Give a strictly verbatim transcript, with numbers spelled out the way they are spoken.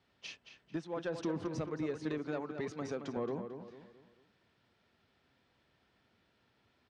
This watch I stole from somebody yesterday because I want to pace myself tomorrow.